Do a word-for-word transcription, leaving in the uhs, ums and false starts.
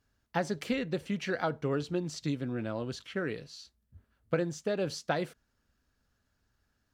As a kid, the future outdoorsman Steven Rinella was curious. But instead of stifling